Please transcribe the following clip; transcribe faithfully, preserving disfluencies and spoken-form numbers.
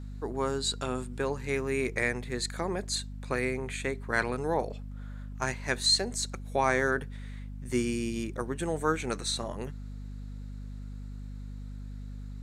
was of Bill Haley and his Comets playing Shake, Rattle, and Roll. I have since acquired the original version of the song,